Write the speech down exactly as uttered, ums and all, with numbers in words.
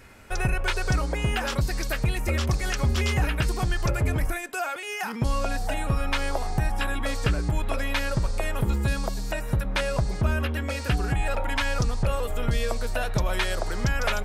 De repente pero mira, la raza que está aquí le sigue porque le confía. Regreso pa' mi puerta que me extrañe todavía. Ni modo le sigo de nuevo, de ser el vicio, el puto dinero. ¿Pa' qué nos hacemos? Es este pedo, compa, no te mientes, prioridad primero. No todos se olvidan que está caballero primero.